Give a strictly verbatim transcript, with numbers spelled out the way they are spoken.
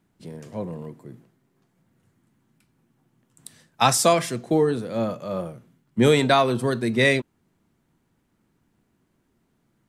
Again, hold on real quick. I saw Shakur's uh, uh, million dollars worth of game.